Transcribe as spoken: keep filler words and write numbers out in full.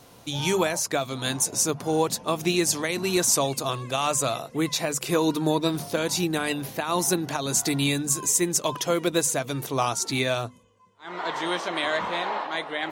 The U S government's support of the Israeli assault on Gaza, which has killed more than thirty-nine thousand Palestinians since October the seventh last year. I'm a Jewish American. My grandpa